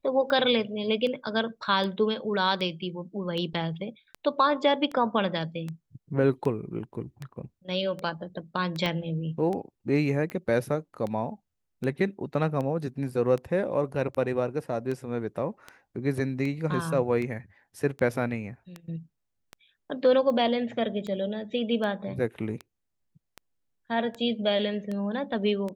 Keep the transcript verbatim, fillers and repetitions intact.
तो वो कर लेते हैं, लेकिन अगर फालतू में उड़ा देती वो वही पैसे, तो पांच हजार भी कम पड़ जाते हैं। बिल्कुल बिल्कुल बिल्कुल। नहीं हो पाता तब पांच हजार में भी। तो यही है कि पैसा कमाओ, लेकिन उतना कमाओ जितनी ज़रूरत है, और घर परिवार के साथ भी समय बिताओ, क्योंकि ज़िंदगी का हिस्सा हाँ। वही है, सिर्फ पैसा नहीं है। हम्म। और दोनों को बैलेंस करके चलो ना, सीधी बात है। एग्जैक्टली। हर चीज बैलेंस में हो ना, तभी वो